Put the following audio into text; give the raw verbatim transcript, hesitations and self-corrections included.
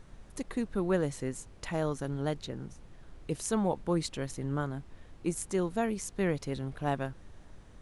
Mister Cooper Willis's Tales and Legends, if somewhat boisterous in manner, is still very spirited and clever.